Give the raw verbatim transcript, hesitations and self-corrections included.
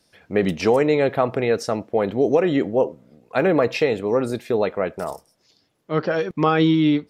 maybe joining a company at some point? What, what are you, what, I know it might change, but what does it feel like right now? Okay, my